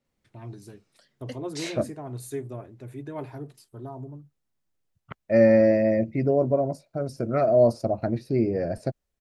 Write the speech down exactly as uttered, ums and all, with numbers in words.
عامل ازاي؟ طب خلاص، بعيدا يا ف... سيدي عن الصيف ده، انت في دول حابب تسافر لها عموما؟ آه في دول بره مصر حابب اسافرها، اه الصراحه نفسي اسافر